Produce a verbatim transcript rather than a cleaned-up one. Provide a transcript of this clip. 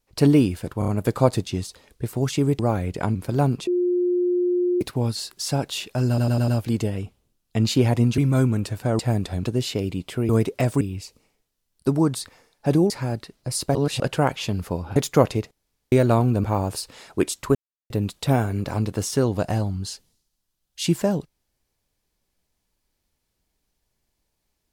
to leave at one of the cottages before she would ride on for lunch. It was such a lo- lo- lovely day, and she had enjoyed every moment of her return home to the shady tree. Enjoyed every breeze. The woods had always had a special attraction for her. It trotted along the paths which twisted and turned under the silver elms. She felt